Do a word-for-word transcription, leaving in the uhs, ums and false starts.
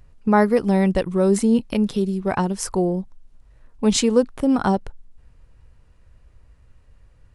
Margaret learned that Rosie and Katie were out of school. When she looked them up,